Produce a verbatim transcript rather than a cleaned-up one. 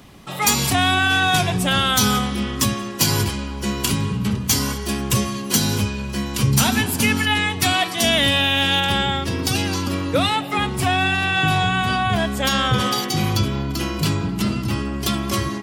From town to town, I've been skipping and dodging, going from town to town.